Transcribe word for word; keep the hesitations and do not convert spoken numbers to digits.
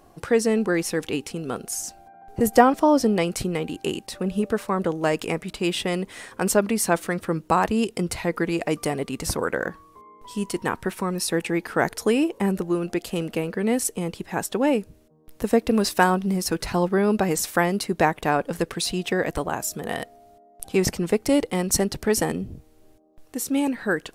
prison where he served eighteen months. His downfall was in nineteen ninety-eight, when he performed a leg amputation on somebody suffering from body integrity identity disorder. He did not perform the surgery correctly, and the wound became gangrenous, and he passed away. The victim was found in his hotel room by his friend who backed out of the procedure at the last minute. He was convicted and sent to prison. This man hurt